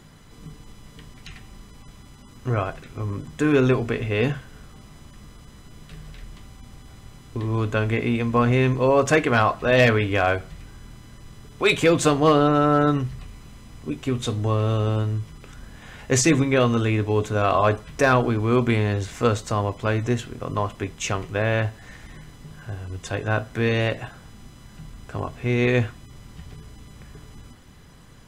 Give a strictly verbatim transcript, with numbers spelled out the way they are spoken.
Right, um, do a little bit here. Ooh, don't get eaten by him. Oh, take him out. There we go. We killed someone. We killed someone. Let's see if we can get on the leaderboard today. I doubt we will, being it's the first time I played this. We've got a nice big chunk there. Uh, we'll take that bit. Come up here.